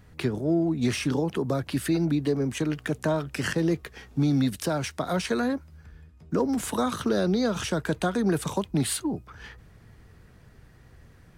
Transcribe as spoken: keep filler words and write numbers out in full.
נמכרו ישירות או בעקיפין בידי ממשלת קטר כחלק ממבצע ההשפעה שלהם? לא מופרך להניח שהקטרים לפחות ניסו.